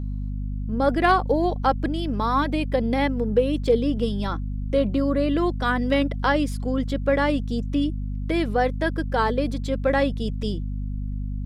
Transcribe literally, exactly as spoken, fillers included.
मगरा ओह् अपनी मां दे कन्नै मुंबई चली गेइयां ते ड्यूरेलो कान्वेंट हाई स्कूल च पढ़ाई कीती ते वर्तक कालेज च पढ़ाई कीती।